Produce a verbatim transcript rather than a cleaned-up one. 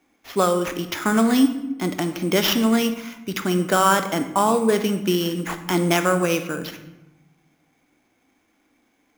flows eternally and unconditionally between God and all living beings and never wavers.